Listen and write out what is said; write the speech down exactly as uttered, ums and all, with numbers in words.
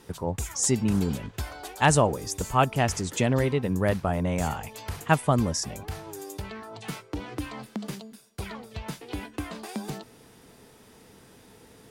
Sydney Newman. As always, the podcast is generated and read by an A I. Have fun listening.